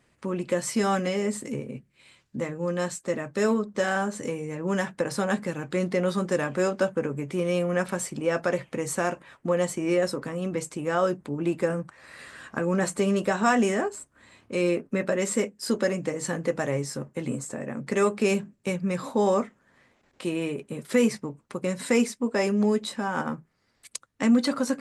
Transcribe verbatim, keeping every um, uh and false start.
publicaciones eh, de algunas terapeutas, eh, de algunas personas que de repente no son terapeutas, pero que tienen una facilidad para expresar buenas ideas o que han investigado y publican algunas técnicas válidas. Eh, me parece súper interesante para eso el Instagram. Creo que es mejor que eh, Facebook, porque en Facebook hay mucha, hay muchas cosas